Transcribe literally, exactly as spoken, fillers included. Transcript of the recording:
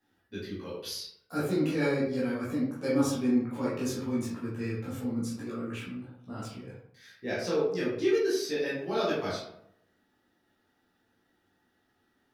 I think, uh, you know, I think they must have been quite disappointed with the performance of The Irishman last year. Yeah, so, you know, given the si and one other question